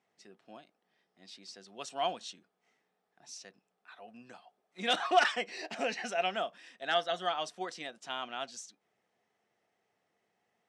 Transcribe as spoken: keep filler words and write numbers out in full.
to the point, and she says, "What's wrong with you?" And I said, "I don't know." You know, like, I was just, I don't know. And I was, I was around, I was fourteen at the time, and I was just,